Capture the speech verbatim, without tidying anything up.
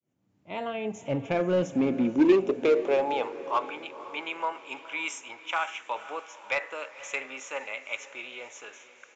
Airlines and travelers may be willing to pay premium or mini minimum increase in charge for both better services and experiences.